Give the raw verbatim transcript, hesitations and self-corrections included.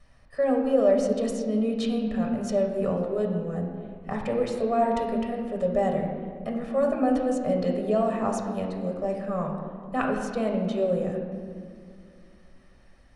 Colonel Wheeler suggested a new chain pump instead of the old wooden one, after which the water took a turn for the better, and before the month was ended the yellow house began to look like home, notwithstanding Julia.